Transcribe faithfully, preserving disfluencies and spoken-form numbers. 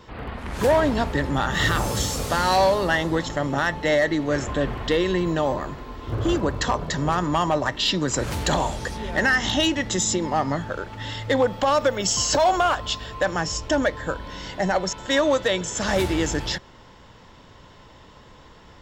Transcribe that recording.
Growing up in my house, foul language from my daddy was the daily norm. He would talk to my mama like she was a dog, and I hated to see mama hurt. It would bother me so much that my stomach hurt, and I was filled with anxiety as a child.